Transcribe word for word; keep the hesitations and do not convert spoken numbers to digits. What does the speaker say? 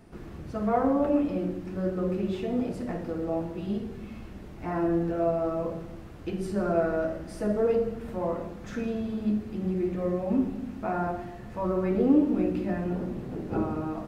So ballroom, is, the location is at the lobby, and uh, it's uh, separate for three individual rooms. But for the wedding, we can uh,